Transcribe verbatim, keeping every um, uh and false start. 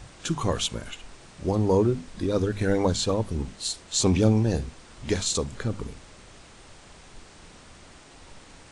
Two cars smashed, one loaded, the other carrying myself and some young men, guests of the company.